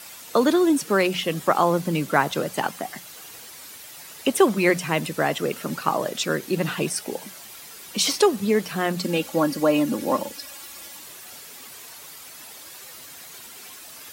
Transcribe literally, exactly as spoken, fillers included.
a little inspiration for all of the new graduates out there. It's a weird time to graduate from college or even high school. It's just a weird time to make one's way in the world.